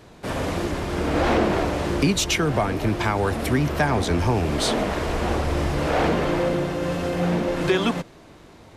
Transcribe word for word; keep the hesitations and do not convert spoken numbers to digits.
Each turbine can power three thousand homes. They look